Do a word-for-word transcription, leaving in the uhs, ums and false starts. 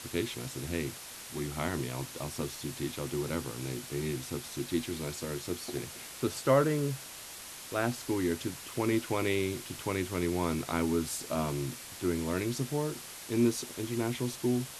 application. I said, hey, will you hire me? I'll, I'll substitute teach. I'll do whatever. And they, they needed substitute teachers, and I started substituting. So starting last school year, to twenty twenty to twenty twenty-one, I was um, doing learning support in this international school.